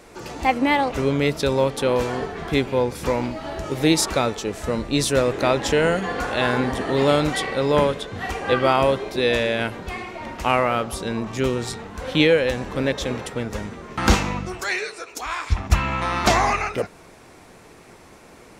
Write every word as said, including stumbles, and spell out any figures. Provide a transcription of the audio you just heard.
Heavy metal. We meet a lot of people from this culture, from Israel culture, and we learned a lot about uh, Arabs and Jews here and connection between them.